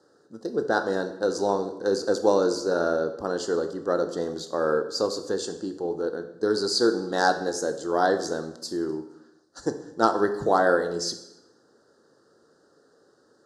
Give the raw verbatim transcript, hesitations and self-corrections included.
The thing with Batman, as long as as well as uh, Punisher, like you brought up, James, are self-sufficient people that are, there's a certain madness that drives them to not require any.